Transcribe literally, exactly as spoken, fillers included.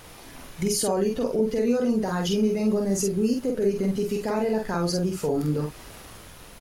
Di solito ulteriori indagini vengono eseguite per identificare la causa di fondo.